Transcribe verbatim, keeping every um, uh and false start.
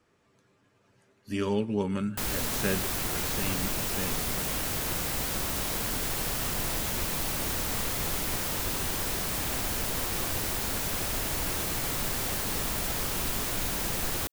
The old woman had said the same thing.